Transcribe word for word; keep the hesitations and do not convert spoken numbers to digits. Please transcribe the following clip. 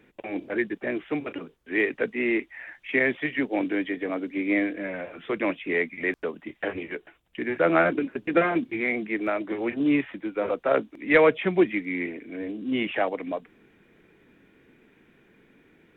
다리 땡 숨부터 제 다디 시행 시주 공동 제정하고 기긴 소정시에 레더디 아니죠. 지금 당하는 그때랑 기긴기 난그 원이 시도자가 다 예와 첨부지기 니 샤버를 막